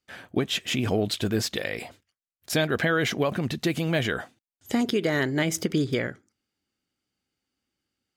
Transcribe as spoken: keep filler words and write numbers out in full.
which she holds to this day. Sandra Parrish, welcome to Taking Measure. Thank you, Dan. Nice to be here.